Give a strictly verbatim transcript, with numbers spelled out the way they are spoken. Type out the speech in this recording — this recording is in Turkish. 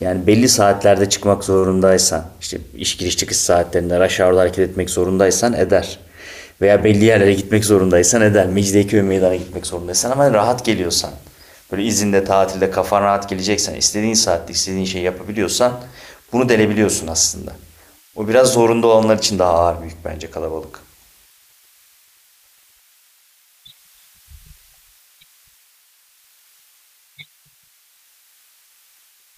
Yani belli saatlerde çıkmak zorundaysan, işte iş giriş çıkış saatlerinde rush hour'da hareket etmek zorundaysan eder. Veya belli yerlere gitmek zorundaysan eder. Mecidiyeköy meydana gitmek zorundaysan ama rahat geliyorsan, böyle izinde, tatilde kafan rahat geleceksen, istediğin saatte istediğin şeyi yapabiliyorsan bunu delebiliyorsun aslında. O biraz zorunda olanlar için daha ağır büyük bence kalabalık.